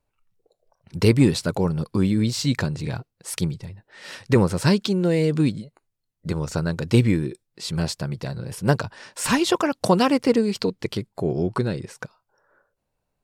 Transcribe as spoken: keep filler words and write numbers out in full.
デビューした頃の初々しい感じが好きみたいな。でもさ、最近の エーブイ でもさ、なんかデビューしましたみたいなのです。なんか最初からこなれてる人って結構多くないですか？